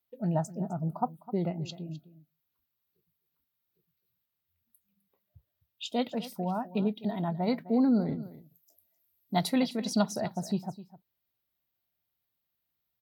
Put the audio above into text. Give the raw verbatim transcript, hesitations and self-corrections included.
und lasst in eurem Kopf Bilder entstehen. Stellt euch vor, ihr lebt in einer Welt ohne Müll. Natürlich wird es noch so etwas wie